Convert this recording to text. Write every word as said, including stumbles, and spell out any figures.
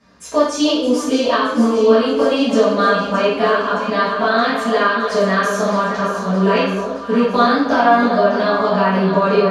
त्यसपछि उसले आफ्नो वरिपरि जम्मा भएका आफ्ना पाँच लाख जना समर्थकहरूलाई रूपान्तरण गर्न अगाडि बढ्यो।